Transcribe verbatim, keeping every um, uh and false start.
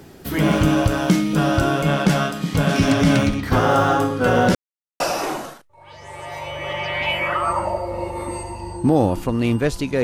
More from the investigation.